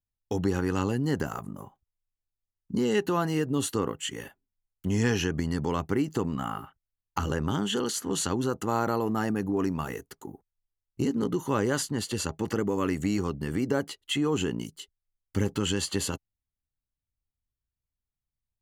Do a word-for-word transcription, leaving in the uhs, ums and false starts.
objavila len nedávno. Nie je to ani jedno storočie. Nie, že by nebola prítomná, ale manželstvo sa uzatváralo najmä kvôli majetku. Jednoducho a jasne ste sa potrebovali výhodne vydať či oženiť, pretože ste sa